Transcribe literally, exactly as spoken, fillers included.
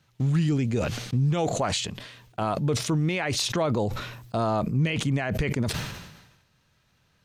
really good, no question. Uh, but for me, I struggle uh, making that pick in the